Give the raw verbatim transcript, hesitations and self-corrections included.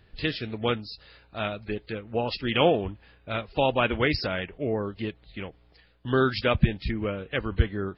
the ones uh, that uh, Wall Street own, uh, fall by the wayside or get, you know, merged up into uh, ever bigger